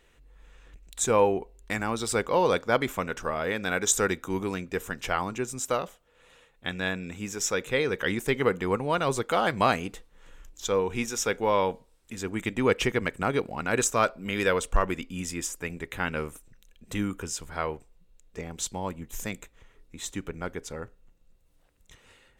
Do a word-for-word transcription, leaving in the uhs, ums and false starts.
So, and I was just like, oh, like, that'd be fun to try. And then I just started Googling different challenges and stuff. And then he's just like, hey, like, are you thinking about doing one? I was like, oh, I might. So he's just like, well, he's like, we could do a Chicken McNugget one. I just thought maybe that was probably the easiest thing to kind of do because of how damn small you'd think these stupid nuggets are.